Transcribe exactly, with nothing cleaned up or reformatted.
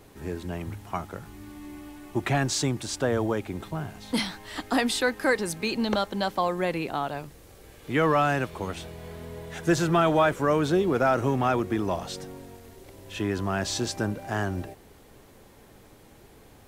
his named Parker, who can't seem to stay awake in class. I'm sure Kurt has beaten him up enough already, Otto. You're right, of course. This is my wife, Rosie, without whom I would be lost. She is my assistant and